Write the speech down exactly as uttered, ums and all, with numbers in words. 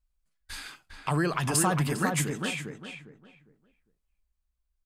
I real I decided to get rich, rich, rich, rich, rich.